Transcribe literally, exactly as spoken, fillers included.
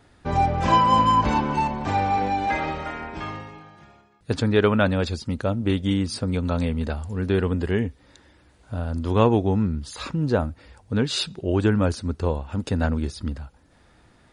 시청자 여러분 안녕하셨습니까? 매기 성경 강해입니다. 오늘도 여러분들을 누가복음 삼 장 오늘 십오 절 말씀부터 함께 나누겠습니다.